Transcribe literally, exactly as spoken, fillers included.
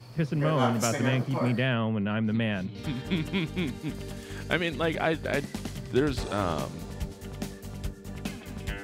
piss and moan about the man keeping me down when I'm the man. I mean, like, I, I there's, um,